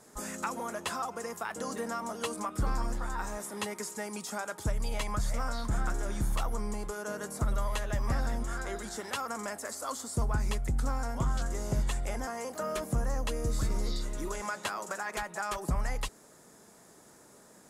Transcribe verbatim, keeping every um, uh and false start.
I wanna call, but if I do, then I'ma lose my pride. I had some niggas snake me, try to play me, ain't my slime. I know you fuck with me, but other times don't act like mine. They reaching out, I'm anti-social, so I hit decline. Yeah, and I ain't going for that weird shit. You ain't my dog, but I got dogs on that.